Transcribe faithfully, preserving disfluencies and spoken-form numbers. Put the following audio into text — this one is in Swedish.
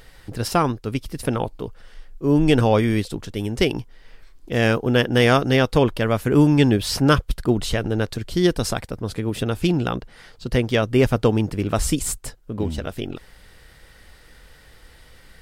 intressant och viktigt för NATO. Ungern har ju i stort sett ingenting. Eh, och när, när, jag, när jag tolkar varför Ungern nu snabbt godkänner när Turkiet har sagt att man ska godkänna Finland, så tänker jag att det är för att de inte vill vara sist och godkänna mm. Finland.